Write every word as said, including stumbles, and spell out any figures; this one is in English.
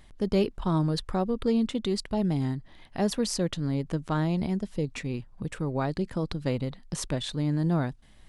The date palm was probably introduced by man, as were certainly the vine and the fig tree, which were widely cultivated, especially in the north.